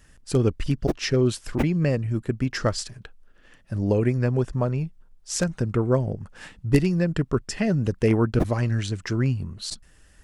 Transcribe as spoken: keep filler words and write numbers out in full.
So the people chose three men who could be trusted, and loading them with money, sent them to Rome, bidding them to pretend that they were diviners of dreams.